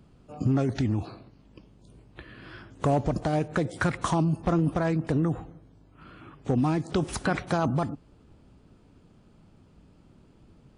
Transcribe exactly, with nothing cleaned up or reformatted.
nơi tì nụ có phần tay cách khát khom prang prang từng nụ của mai tụp cắt ca bật